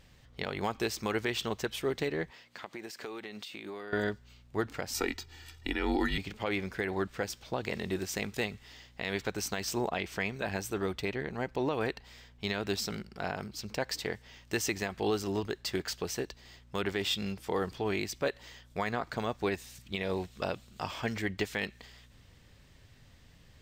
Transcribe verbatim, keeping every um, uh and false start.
You know, you want this motivational tips rotator, copy this code into your WordPress site, you know, or you could probably even create a WordPress plugin and do the same thing. And we've got this nice little iframe that has the rotator, and right below it, you know, there's some um, some text here. This example is a little bit too explicit, motivation for employees, but why not come up with, you know, a, a hundred different